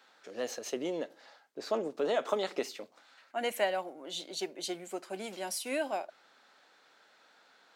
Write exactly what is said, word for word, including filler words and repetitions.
Je laisse à Céline le soin de vous poser la première question. En effet, alors j'ai, j'ai lu votre livre, bien sûr.